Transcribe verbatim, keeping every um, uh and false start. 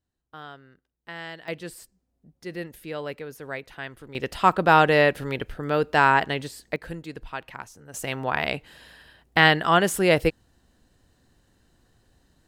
Um, and I just didn't feel like it was the right time for me to talk about it, for me to promote that. And I just, I couldn't do the podcast in the same way. And honestly, I think